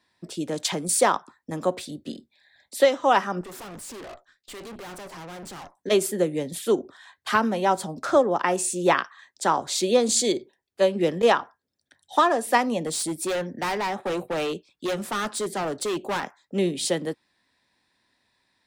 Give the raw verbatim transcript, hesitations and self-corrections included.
体的成效能够匹比，所以后来他们就放弃了，决定不要在台湾找类似的元素，他们要从克罗埃西亚找实验室跟原料，花了三年的时间，来来回回研发制造了这一罐女神的